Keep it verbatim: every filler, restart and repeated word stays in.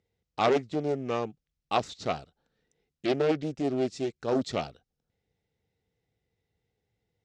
আরেকজনের নাম আফসার, এনআইডিতে রয়েছে কাউছার।